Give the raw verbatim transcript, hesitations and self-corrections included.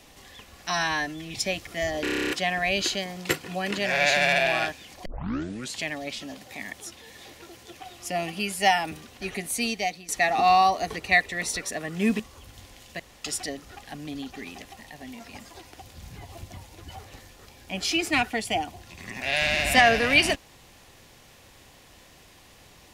Um, you take the generation, one generation more, the first generation of the parents. So he's, um, you can see that he's got all of the characteristics of a Nubian, but just a, a mini breed of, of a Nubian. And she's not for sale. So the reason